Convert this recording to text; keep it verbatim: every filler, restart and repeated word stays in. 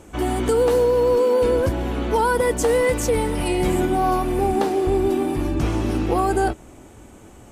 我的剧情已落幕。